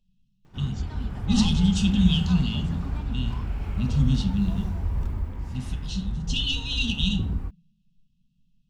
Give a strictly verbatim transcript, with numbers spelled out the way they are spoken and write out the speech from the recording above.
嗯，我小时候去动物园看狼，嗯，我特别喜欢狼。你发誓，我说将来我也养一个。